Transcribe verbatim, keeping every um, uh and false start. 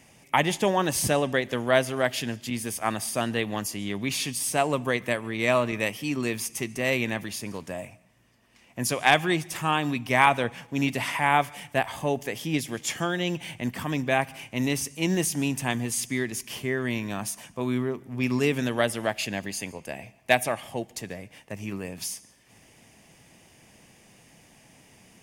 I just don't want to celebrate the resurrection of Jesus on a Sunday once a year. We should celebrate that reality that he lives today and every single day. And so every time we gather, we need to have that hope that he is returning and coming back. And this, in this meantime, his Spirit is carrying us. But we re- we live in the resurrection every single day. That's our hope today, that he lives.